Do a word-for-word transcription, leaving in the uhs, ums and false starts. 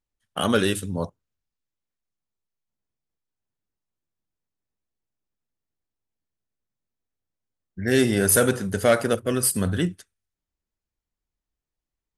عمل ايه في الماتش؟ ليه هي سابت الدفاع كده خالص مدريد؟